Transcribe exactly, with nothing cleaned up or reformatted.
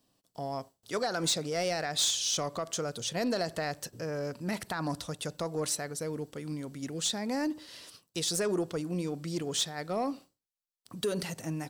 A jogállamisági eljárással kapcsolatos rendeletet ö, megtámadhatja a tagország az Európai Unió bíróságán, és az Európai Unió bírósága dönthet ennek